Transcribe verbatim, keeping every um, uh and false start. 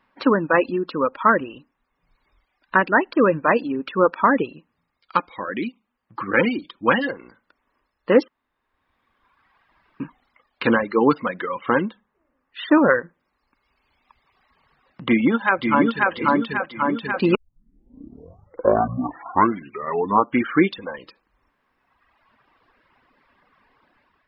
To invite you to a party. I'd like to invite you to a party. A party? Great. When? This. Can I go with my girlfriend? Sure. Do you have do time, you to, have do time, you to, have time to... Do you... I'm afraid I will not be free tonight.